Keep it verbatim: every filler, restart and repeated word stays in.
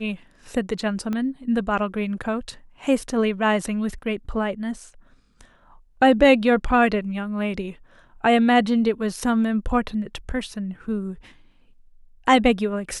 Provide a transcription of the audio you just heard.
said the gentleman in the bottle-green coat, hastily rising with great politeness. "I beg your pardon, young lady. I imagined it was some important person who—" "I beg you will excuse